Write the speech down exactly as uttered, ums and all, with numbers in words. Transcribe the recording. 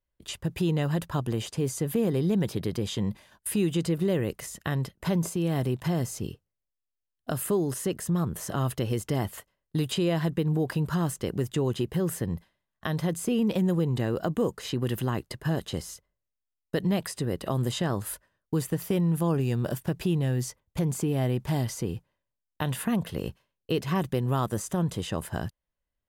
Peppino had published his severely limited edition, Fugitive Lyrics and Pensieri Persi. A full six months after his death, Lucia had been walking past it with Georgie Pilson and had seen in the window a book she would have liked to purchase. But next to it on the shelf was the thin volume of Peppino's Pensieri Persi, and frankly, it had been rather stuntish of her.